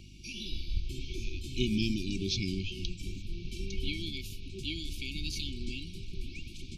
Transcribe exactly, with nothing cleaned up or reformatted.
Oh, Mama orders here. You were, you were a fan of the song Run?